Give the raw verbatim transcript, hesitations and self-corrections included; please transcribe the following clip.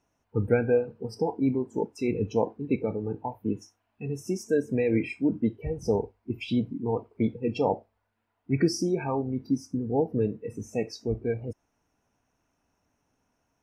Her brother was not able to obtain a job in the government office, and her sister's marriage would be cancelled if she did not quit her job. We could see how Mickey's involvement as a sex worker has